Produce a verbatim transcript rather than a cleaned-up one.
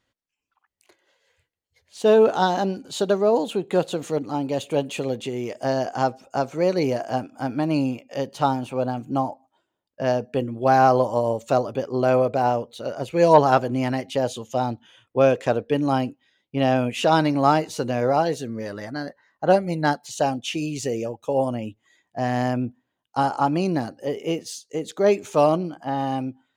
So, um, so the roles we've got in frontline gastroenterology uh, have have really uh, um, at many uh, times when I've not uh, been well or felt a bit low about, uh, as we all have in the N H S or found work, had have been like, you know, shining lights on the horizon, really. And I, I don't mean that to sound cheesy or corny. Um, I, I mean that it's it's great fun. Um,